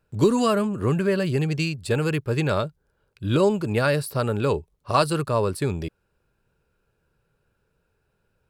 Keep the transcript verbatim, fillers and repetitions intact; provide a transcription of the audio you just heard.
గురువారం, రెండువేల ఎనిమిది జనవరి పదిన లొంగ్ న్యాయస్థానంలో హాజరు కావాల్సి ఉంది.